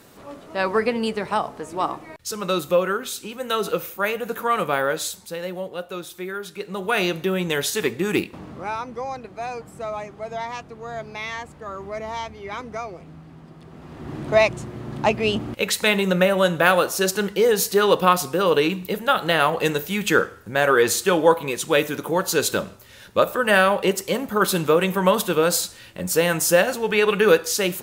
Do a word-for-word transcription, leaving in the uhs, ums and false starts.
Uh, we're going to need their help as well. Some of those voters, even those afraid of the coronavirus, say they won't let those fears get in the way of doing their civic duty. Well, I'm going to vote, so I, whether I have to wear a mask or what have you, I'm going. Correct. I agree. Expanding the mail-in ballot system is still a possibility, if not now, in the future. The matter is still working its way through the court system. But for now, it's in-person voting for most of us, and Sands says we'll be able to do it safely.